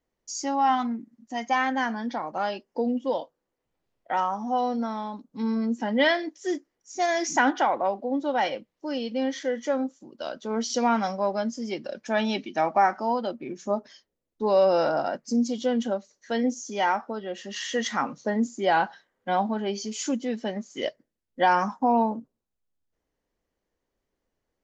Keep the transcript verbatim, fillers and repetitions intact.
希望在加拿大能找到一个工作，然后呢，嗯，反正自现在想找到工作吧，也不一定是政府的，就是希望能够跟自己的专业比较挂钩的，比如说做经济政策分析啊，或者是市场分析啊，然后或者一些数据分析，然后